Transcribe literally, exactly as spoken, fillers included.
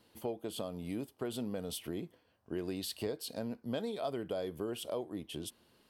focus on youth prison ministry, release kits, and many other diverse outreaches